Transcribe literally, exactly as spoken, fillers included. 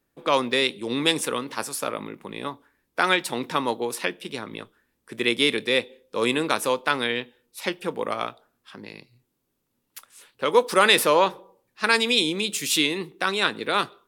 가운데 용맹스러운 다섯 사람을 보내어 땅을 정탐하고 살피게 하며 그들에게 이르되 너희는 가서 땅을 살펴보라 하매. 결국 불안해서 하나님이 이미 주신 땅이 아니라